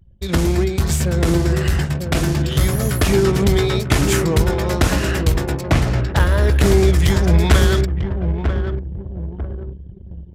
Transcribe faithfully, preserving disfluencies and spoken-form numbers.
Reason you give me control. I gave you my